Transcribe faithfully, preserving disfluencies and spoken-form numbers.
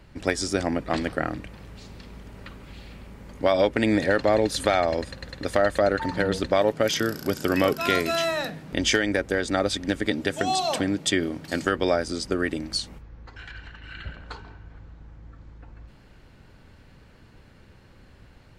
and places the helmet on the ground. While opening the air bottle's valve, the firefighter compares the bottle pressure with the remote gauge, ensuring that there is not a significant difference between the two, and verbalizes the readings.